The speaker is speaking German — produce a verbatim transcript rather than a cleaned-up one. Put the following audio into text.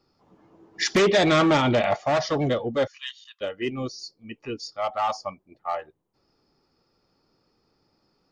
Später nahm er an der Erforschung der Oberfläche der Venus mittels Radarsonden teil.